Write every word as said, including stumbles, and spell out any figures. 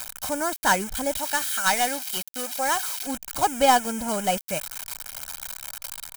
খনৰ চাৰিওফালে থকা সাৰ আৰু কেঁচুৰ পৰা উৎকট বেয়া গোন্ধ ওলাইছে।